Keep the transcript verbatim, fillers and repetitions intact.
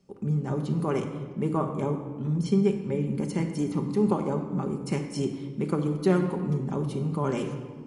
面扭轉過嚟，美國有五千億美元嘅赤字，同中國有貿易赤字，美國要將局面扭轉過嚟。